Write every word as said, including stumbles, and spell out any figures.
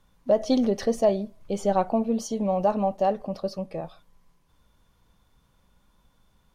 Bathilde tressaillit et serra convulsivement d'Harmental contre son cœur.